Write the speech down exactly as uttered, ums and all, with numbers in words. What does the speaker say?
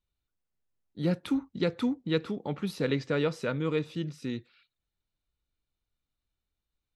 Il y a tout, il y a tout, il y a tout. En plus, c'est à l'extérieur, c'est à Murrayfield, c'est